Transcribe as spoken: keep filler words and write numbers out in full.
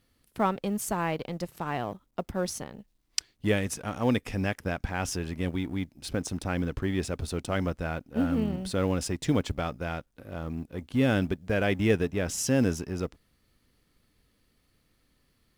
from inside and defile a person. Yeah, it's. I want to connect that passage again. We we spent some time in the previous episode talking about that, um, mm-hmm. so I don't want to say too much about that um, again. But that idea that yes, yeah, sin is is a